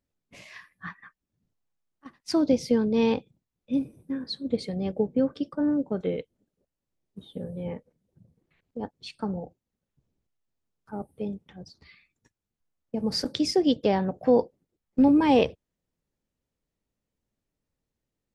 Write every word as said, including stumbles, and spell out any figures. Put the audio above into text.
あ、あ、そうですよね。え、な、そうですよね。ご病気かなんかで、ですよね。いや、しかも、カーペンターズ。いや、もう好きすぎて、あの、こう、この前、